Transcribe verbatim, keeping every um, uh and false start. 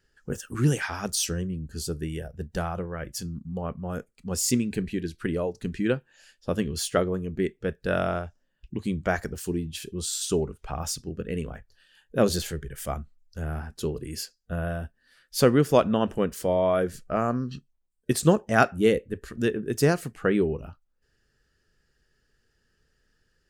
with really hard streaming because of the uh, the data rates, and my my my simming computer is a pretty old computer, so I think it was struggling a bit. But uh, looking back at the footage, it was sort of passable. But anyway, that was just for a bit of fun. Uh, that's all it is. Uh, so Real Flight nine point five, um, it's not out yet. The, the, it's out for pre-order.